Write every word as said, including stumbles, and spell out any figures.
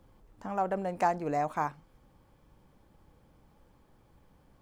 ทางเราดำเนินการอยู่แล้วค่ะ